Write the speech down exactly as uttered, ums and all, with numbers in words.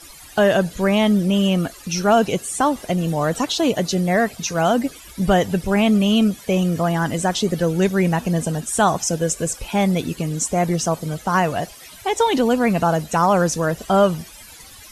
a, a brand name drug itself anymore. It's actually a generic drug, but the brand name thing going on is actually the delivery mechanism itself. So there's this pen that you can stab yourself in the thigh with. And it's only delivering about a dollar's worth of